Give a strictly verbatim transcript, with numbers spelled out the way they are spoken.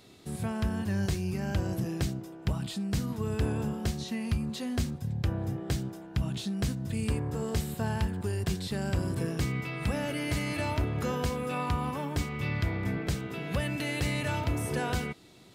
In front of the other, watching the world changing, watching the people fight with each other. Where did it all go wrong? When did it all start?